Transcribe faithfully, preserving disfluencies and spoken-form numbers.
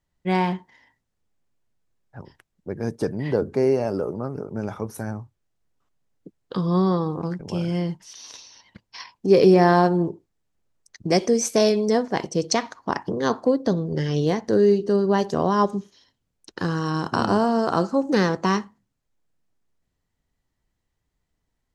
ra. Không, mình có thể chỉnh được cái à, lượng năng lượng nên là không sao. Ồ, Đúng ok. rồi. Vậy à, để tôi xem, nếu vậy thì chắc khoảng à, cuối tuần này á tôi tôi qua chỗ ông. À, ở Ừ. ở khúc nào ta?